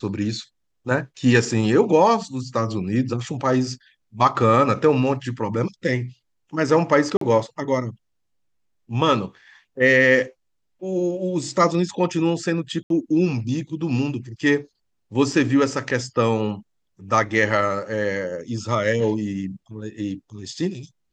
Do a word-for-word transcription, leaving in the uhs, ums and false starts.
sobre isso, né? Que assim, eu gosto dos Estados Unidos, acho um país bacana, tem um monte de problema, tem, mas é um país que eu gosto. Agora, mano, é, o- os Estados Unidos continuam sendo tipo o umbigo do mundo, porque você viu essa questão da guerra é, Israel e, e Palestina, né?